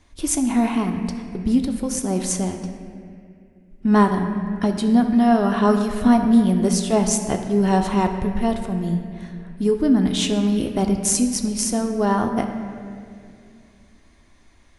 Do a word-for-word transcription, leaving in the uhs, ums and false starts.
Kissing her hand, the beautiful slave said, "Madam, I do not know how you find me in this dress that you have had prepared for me. Your women assure me that it suits me so well that